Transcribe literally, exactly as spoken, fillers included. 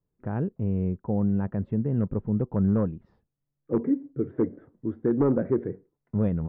Cal, eh, con la canción de En lo profundo con Lolis. Ok, perfecto. Usted manda, jefe. Bueno,